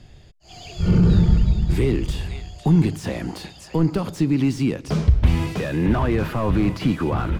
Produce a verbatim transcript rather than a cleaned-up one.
Wild, ungezähmt und doch zivilisiert. Der neue V W Tiguan.